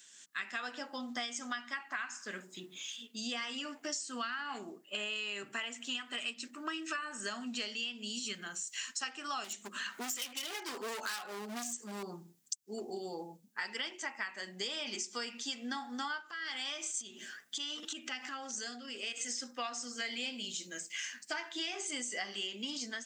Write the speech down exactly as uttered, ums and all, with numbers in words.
acaba que acontece uma catástrofe. E aí o pessoal é, parece que entra, é tipo uma invasão de alienígenas. Só que, lógico, o segredo, o, a, o, o, o, a grande sacada deles foi que não, não aparece quem que está causando esses supostos alienígenas. Só que esses alienígenas